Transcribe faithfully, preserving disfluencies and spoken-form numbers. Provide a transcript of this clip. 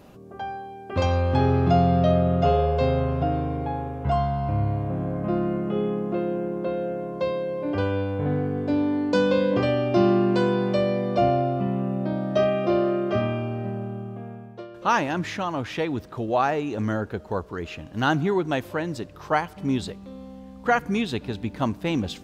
Hi, I'm Sean O'Shea with Kawai America Corporation, and I'm here with my friends at Craft Music. Craft Music has become famous